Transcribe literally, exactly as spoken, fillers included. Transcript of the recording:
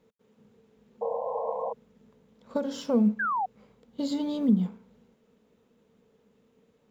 хорошо извини меня